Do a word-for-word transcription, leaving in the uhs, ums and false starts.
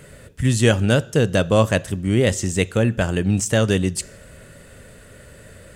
Plusieurs notes, d'abord attribuées à ces écoles par le ministère de l'Éducation,